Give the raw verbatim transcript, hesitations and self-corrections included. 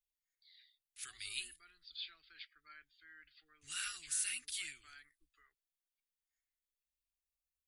For also, me? The abundance of shellfish provide food for wow, thank you. Like